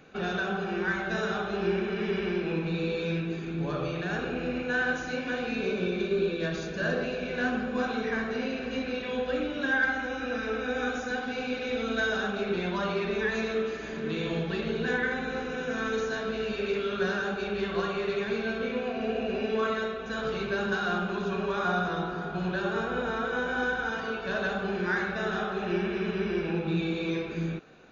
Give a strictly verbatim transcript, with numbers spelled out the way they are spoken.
لهم عذاب مهين ومن الناس من يشتري لهو الحديث ليضل عن سبيل الله بغير علم ليضل عن سبيل الله بغير علم ويتخذها هزوا أولئك لهم عذاب